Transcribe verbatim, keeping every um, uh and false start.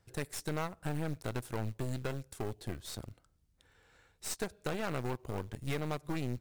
Texterna är hämtade från Bibel tvåtusen. Stötta gärna vår podd genom att gå in